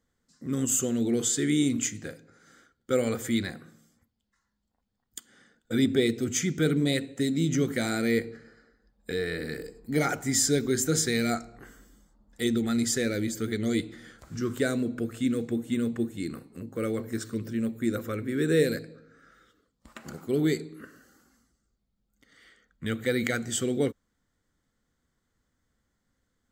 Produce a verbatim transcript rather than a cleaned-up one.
non sono grosse vincite, però alla fine, ripeto, ci permette di giocare eh, gratis questa sera e domani sera, visto che noi giochiamo pochino pochino pochino. Ancora qualche scontrino qui da farvi vedere, eccolo qui, ne ho caricati solo qualcosa.